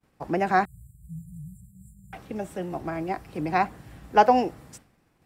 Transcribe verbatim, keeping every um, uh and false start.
ออกไหมนะคะที่มันซึมออกมาเงี้ยเห็นไหมคะเราต้อง